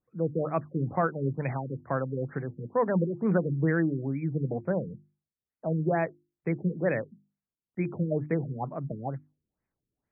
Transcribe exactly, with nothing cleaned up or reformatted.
that their upstream partner is going to have as part of their traditional program, but it seems like a very reasonable thing. And yet they can't get it because they have a bad